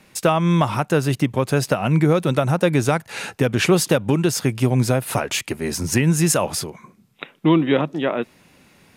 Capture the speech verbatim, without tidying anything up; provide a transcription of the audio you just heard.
Potsdam hat er sich die Proteste angehört und dann hat er gesagt, der Beschluss der Bundesregierung sei falsch gewesen. Sehen Sie es auch so? Nun, wir hatten ja als